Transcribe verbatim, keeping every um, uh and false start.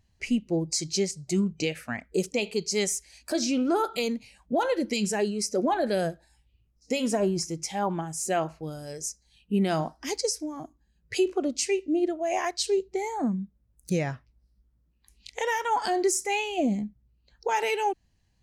people to just do different. If they could just, because you look, and one of the things I used to, one of the things I used to tell myself was, you know, I just want people to treat me the way I treat them. Yeah. And I don't understand why they don't